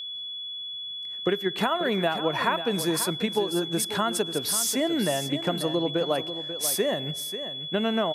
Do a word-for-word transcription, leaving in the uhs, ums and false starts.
But if you're countering that, what happens is some people, this concept of sin then becomes a little bit like sin. No, no, no.